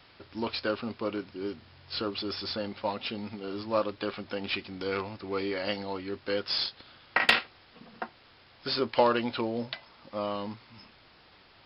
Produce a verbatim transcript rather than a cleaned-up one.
it looks different, but it, it serves as the same function. There's a lot of different things you can do, the way you angle your bits. This is a parting tool. Um,